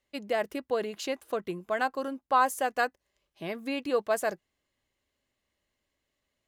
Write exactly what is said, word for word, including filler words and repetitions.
विद्यार्थी परिक्षेंत फटिंगपणां करून पास जातात हें वीट येवपासारकें.